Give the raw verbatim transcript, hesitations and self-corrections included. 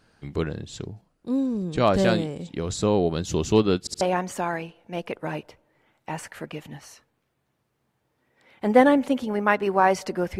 不能说。嗯，就好像有时候我们所说的 Say I'm sorry, make it right, ask forgiveness. And then I'm thinking we might be wise to go through